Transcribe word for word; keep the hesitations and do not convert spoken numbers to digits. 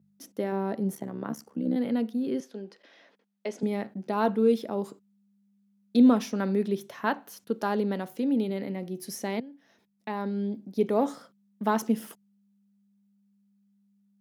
der in seiner maskulinen Energie ist und es mir dadurch auch immer schon ermöglicht hat, total in meiner femininen Energie zu sein. Ähm, jedoch war es mir